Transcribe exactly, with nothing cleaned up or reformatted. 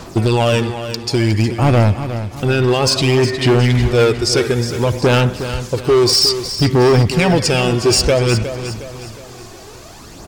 to the line to the other. And then last year, during the, the second lockdown, of course, people in Campbelltown discovered